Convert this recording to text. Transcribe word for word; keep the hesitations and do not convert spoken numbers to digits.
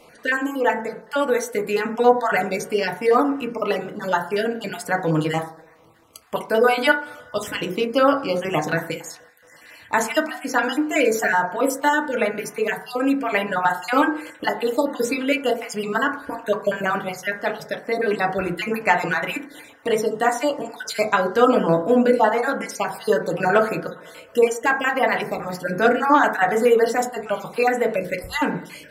grande durante todo este tiempo por la investigación y por la innovación en nuestra comunidad. Por todo ello, os felicito y os doy las gracias. Ha sido precisamente esa apuesta por la investigación y por la innovación la que hizo posible que CESBIMAP, junto con la Universidad Carlos tercero y la Politécnica de Madrid, presentase un coche autónomo, un verdadero desafío tecnológico, que es capaz de analizar nuestro entorno a través de diversas tecnologías de percepción,